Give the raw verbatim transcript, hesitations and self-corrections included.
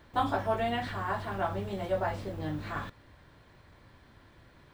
ต้องขอโทษด้วยนะคะทางเราไม่มีนโยบายคืนเงินค่ะ